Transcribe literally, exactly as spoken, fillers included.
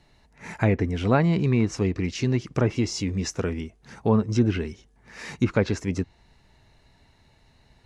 А это нежелание имеет своей причиной профессию мистера Ви. Он диджей. И в качестве диджея